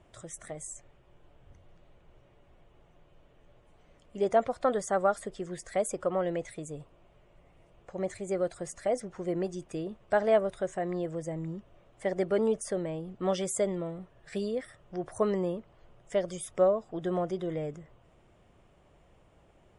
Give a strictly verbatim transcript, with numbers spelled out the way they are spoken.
notre stress. Il est important de savoir ce qui vous stresse et comment le maîtriser. Pour maîtriser votre stress, vous pouvez méditer, parler à votre famille et vos amis, faire des bonnes nuits de sommeil, manger sainement, rire, vous promener, faire du sport ou demander de l'aide.